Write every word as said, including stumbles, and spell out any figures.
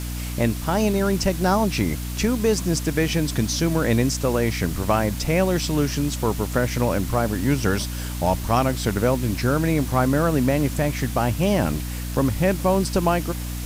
And Pioneering Technology, two business divisions, consumer and installation, provide tailored solutions for professional and private users. All products are developed in Germany and primarily manufactured by hand, from headphones to microphones.